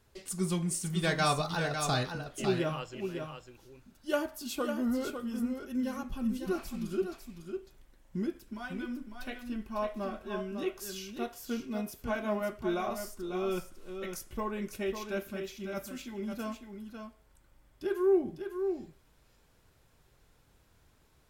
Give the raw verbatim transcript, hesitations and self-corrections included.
gesungenste Wiedergabe aller Zeiten. Aller Zeiten. Oh ja, oh ja. Ihr habt sie schon ja, gehört, schon wir sind in Japan wieder zu dritt. Mit meinem Tag-Team-Partner im nächst stattfindenden Spiderweb Last äh, Exploding Cage Deathmatch gegen Atsushi Onita. Der Drew. Der Drew.